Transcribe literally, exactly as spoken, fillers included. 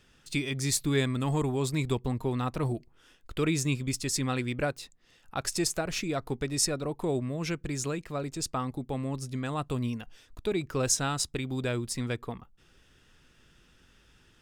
Existuje mnoho rôznych doplnkov na trhu. Ktorý z nich by ste si mali vybrať? Ak ste starší ako päťdesiat rokov, môže pri zlej kvalite spánku pomôcť melatonín, ktorý klesá s pribúdajúcim vekom.